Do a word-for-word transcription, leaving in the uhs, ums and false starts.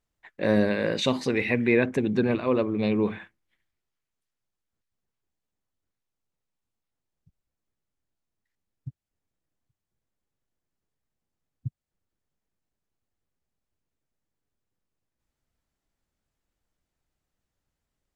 آه شخص بيحب يرتب الدنيا الأول قبل ما يروح.